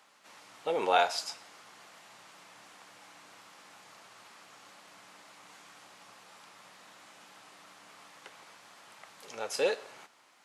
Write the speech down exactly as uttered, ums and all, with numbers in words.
Lemon Blast. And that's it.